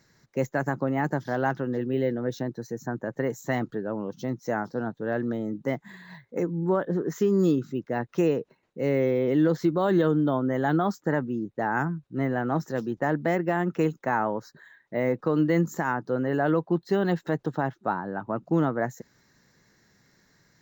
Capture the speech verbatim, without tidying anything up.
che è stata coniata fra l'altro nel millenovecentosessantatré, sempre da uno scienziato naturalmente, e vo- significa che eh, lo si voglia o no, nella nostra vita, nella nostra vita alberga anche il caos, eh, condensato nella locuzione effetto farfalla. Qualcuno avrà